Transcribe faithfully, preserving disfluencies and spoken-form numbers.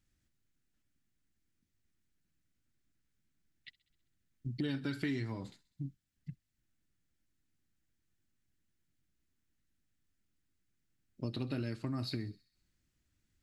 Un cliente fijo. Otro teléfono así.